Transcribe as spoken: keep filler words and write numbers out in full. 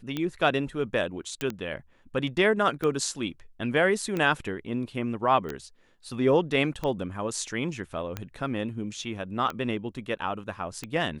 the youth got into a bed which stood there, but he dared not go to sleep, and very soon after in came the robbers. So the old dame told them how a stranger fellow had come in whom she had not been able to get out of the house again,